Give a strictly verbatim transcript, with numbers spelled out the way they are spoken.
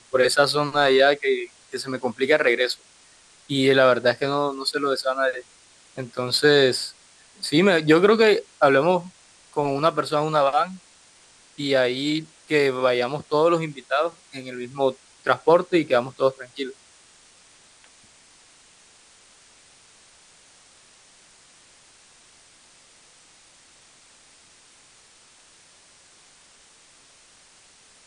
por esa zona de allá que, que se me complica el regreso. Y la verdad es que no, no se lo deseo a nadie. Entonces, sí, me, yo creo que hablemos con una persona, una van, y ahí que vayamos todos los invitados en el mismo transporte y quedamos todos tranquilos.